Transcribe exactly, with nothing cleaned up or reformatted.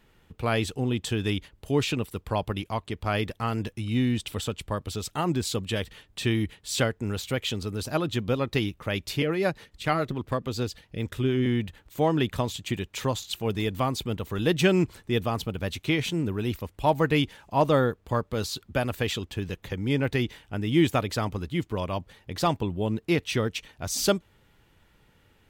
applies only to the portion of the property occupied and used for such purposes and is subject to certain restrictions. And there's eligibility criteria. Charitable purposes include formally constituted trusts for the advancement of religion, the advancement of education, the relief of poverty, other purpose beneficial to the community. And they use that example that you've brought up. Example one, a church, a simple